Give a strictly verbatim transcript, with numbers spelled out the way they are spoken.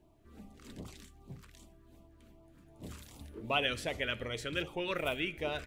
Vale, o sea que la progresión del juego radica